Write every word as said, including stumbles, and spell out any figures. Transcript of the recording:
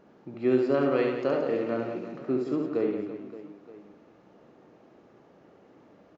Gyoza, raita, and Nanakusa Gayu.